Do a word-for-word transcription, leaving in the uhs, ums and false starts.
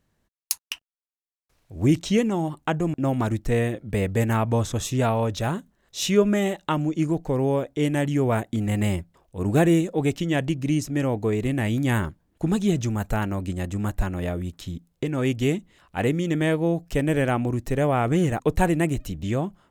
Wiki ĩno andũ no marute mbembe na mboco ciao nja ciũme amu igũkorwo ĩna riũa inene. Ũrugarĩ ũgĩkinya degrees mĩrongo ĩrĩ na inya. Kumagia Jumatano nginya Jumatano ya wiki ĩno ĩngĩ, arĩmi nĩ megũkenerera mũrutĩre wa wĩra ũtarĩ na gĩtithio